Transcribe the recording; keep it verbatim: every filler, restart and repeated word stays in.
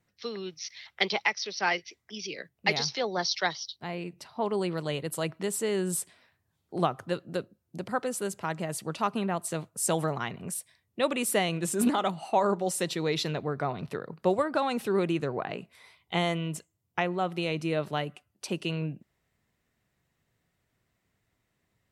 foods and to exercise easier. Yeah. I just feel less stressed. I totally relate. It's like, this is, look, the the the purpose of this podcast, we're talking about sil- silver linings. Nobody's saying this is not a horrible situation that we're going through, but we're going through it either way. And I love the idea of like taking